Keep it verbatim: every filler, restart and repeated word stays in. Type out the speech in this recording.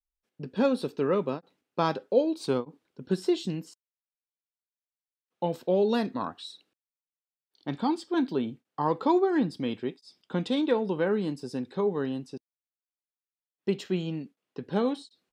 the pose of the robot, but also the positions of all landmarks. And consequently, our covariance matrix contained all the variances and covariances between the pose